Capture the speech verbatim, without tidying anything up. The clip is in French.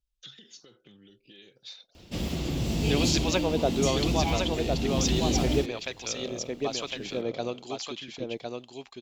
C'est pour ça qu'en fait à deux à un, c'est pour ça qu'en fait à deux à un, c'est un escape game, mais en fait conseiller l'escape game, mais en fait tu le fais avec un autre groupe, soit tu le fais avec un autre groupe que